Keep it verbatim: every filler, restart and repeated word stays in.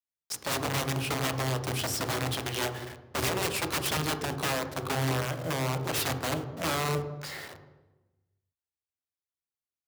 z tego największego no to wszyscy wiemy, czyli że ponieważ szuka wszędzie tylko, tylko u siebie.